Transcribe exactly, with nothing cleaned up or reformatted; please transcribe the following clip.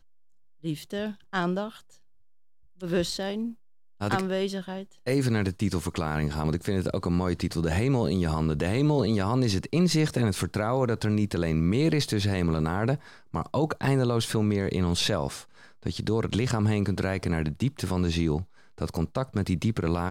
liefde, aandacht, bewustzijn, aanwezigheid. Even naar de titelverklaring gaan, want ik vind het ook een mooie titel. De hemel in je handen. De hemel in je handen is het inzicht en het vertrouwen dat er niet alleen meer is tussen hemel en aarde, maar ook eindeloos veel meer in onszelf. Dat je door het lichaam heen kunt reiken naar de diepte van de ziel. Dat contact met die diepere laag